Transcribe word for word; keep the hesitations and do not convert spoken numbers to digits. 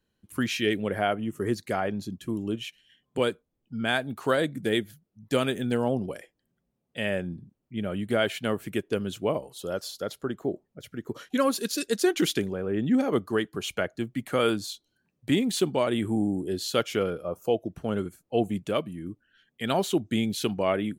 appreciate and what have you for his guidance and tutelage. But Matt and Craig, they've done it in their own way. And, you know, you guys should never forget them as well. So that's that's pretty cool. That's pretty cool. You know, it's it's, it's interesting, Lele, and you have a great perspective because being somebody who is such a, a focal point of O V W and also being somebody